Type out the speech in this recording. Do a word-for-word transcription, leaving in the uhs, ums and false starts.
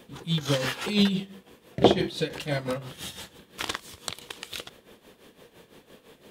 Evo E chipset camera.